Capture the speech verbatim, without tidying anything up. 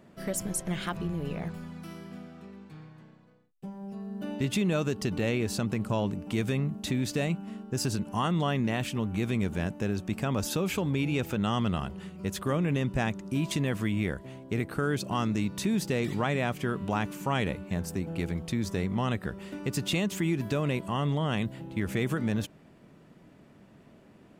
Christmas and a Happy New Year. Did you know that today is something called Giving Tuesday? This is an online national giving event that has become a social media phenomenon. It's grown in impact each and every year. It occurs on the Tuesday right after Black Friday, hence the Giving Tuesday moniker. It's a chance for you to donate online to your favorite ministry.